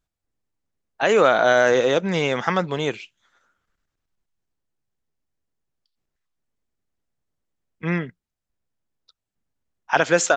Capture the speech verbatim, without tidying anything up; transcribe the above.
ايوه، آه، يا ابني محمد منير. امم عارف لسه